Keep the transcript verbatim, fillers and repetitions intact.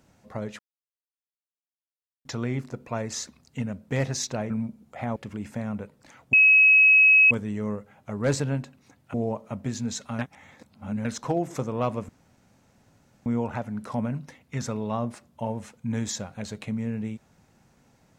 approach to leave the place in a better state than how we found it. Whether you're a resident or a business owner, and it's called For the Love of we all have in common is a love of Noosa as a community.